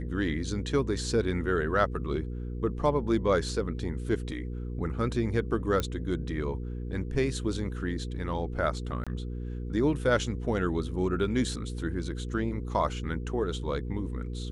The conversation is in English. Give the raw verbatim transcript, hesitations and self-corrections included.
degrees until they set in very rapidly, but probably by seventeen fifty, when hunting had progressed a good deal and pace was increased in all pastimes, the old-fashioned pointer was voted a nuisance through his extreme caution and tortoise-like movements.